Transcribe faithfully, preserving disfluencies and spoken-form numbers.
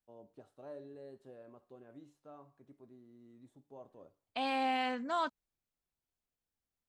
piastrelle, c'è mattone a vista, che tipo di, di supporto è? Eh, no,